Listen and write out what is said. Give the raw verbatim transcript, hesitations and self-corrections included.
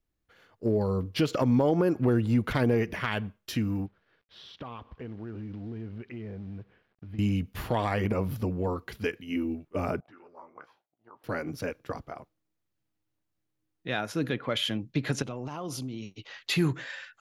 or just a moment where you kind of had to stop and really live in the pride of the work that you uh, do along with your friends at Dropout? Yeah, that's a good question, because it allows me to